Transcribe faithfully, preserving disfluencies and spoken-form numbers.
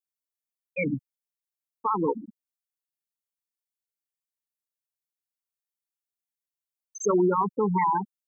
and follow me. So we also have